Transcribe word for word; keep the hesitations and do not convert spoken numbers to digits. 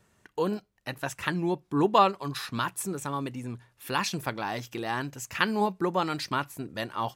Und etwas kann nur blubbern und schmatzen, das haben wir mit diesem Flaschenvergleich gelernt. Das kann nur blubbern und schmatzen, wenn auch